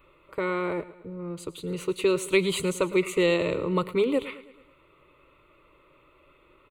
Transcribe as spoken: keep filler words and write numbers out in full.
Пока, собственно, не случилось трагичное событие Mac Miller.